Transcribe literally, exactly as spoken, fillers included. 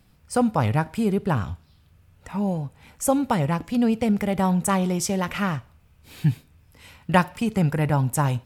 ส้มปล่อยรักพี่หรือเปล่าโธ่ส้มปล่อยรักพี่นุ้ยเต็มกระดองใจเลยเชียวล่ะค่ะ รักพี่เต็มกระดองใจ